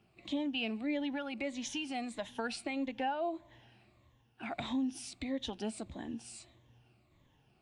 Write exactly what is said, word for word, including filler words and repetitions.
can be in really, really busy seasons, the first thing to go, our own spiritual disciplines.